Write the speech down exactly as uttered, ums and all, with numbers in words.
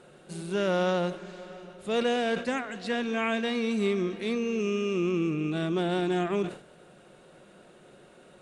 فلا تعجل عليهم إنما نعد